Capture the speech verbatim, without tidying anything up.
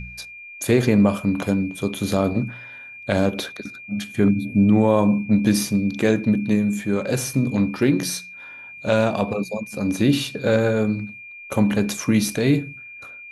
Ferien machen können, sozusagen. Er hat gesagt, wir müssen nur ein bisschen Geld mitnehmen für Essen und Drinks, äh, aber sonst an sich ähm, komplett Free Stay.